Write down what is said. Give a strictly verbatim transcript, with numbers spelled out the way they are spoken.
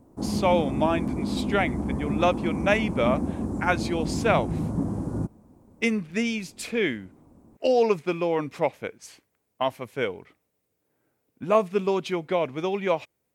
soul, mind, and strength, and you'll love your neighbor as yourself. In these two, all of the law and prophets are fulfilled. Love the Lord your God with all your